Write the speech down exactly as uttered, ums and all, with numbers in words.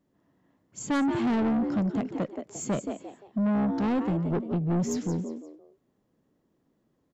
Some having contacted said more guidance would be useful.